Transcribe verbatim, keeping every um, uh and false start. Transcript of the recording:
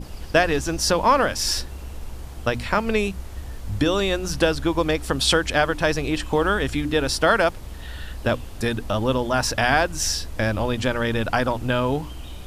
that isn't so onerous. Like, how many billions does Google make from search advertising each quarter? If you did a startup that did a little less ads and only generated, I don't know,